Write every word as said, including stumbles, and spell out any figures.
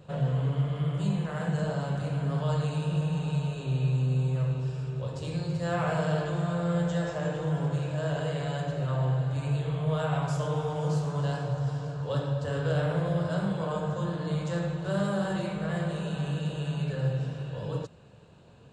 من عذاب غليظ وتلك عاد جحدوا بآيات ربهم وعصوا رسله واتبعوا أمر كل جبار